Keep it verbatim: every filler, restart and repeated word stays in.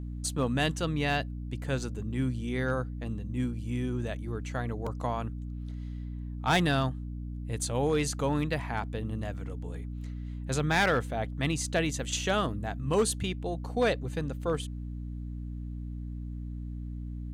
momentum yet because of the new year and the new you that you were trying to work on. I know, it's always going to happen inevitably. As a matter of fact, many studies have shown that most people quit within the first